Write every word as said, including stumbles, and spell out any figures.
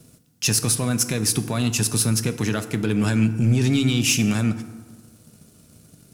československé vystupování, československé požadavky byly mnohem umírněnější, mnohem